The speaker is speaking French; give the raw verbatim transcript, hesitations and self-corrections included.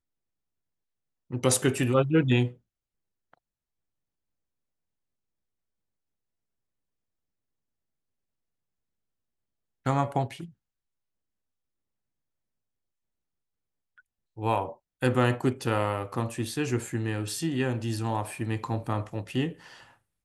Parce que tu dois donner. Comme un pompier. Waouh! Eh ben, écoute, heu, comme tu sais, je fumais aussi, hein, dix ans à fumer comme un pompier.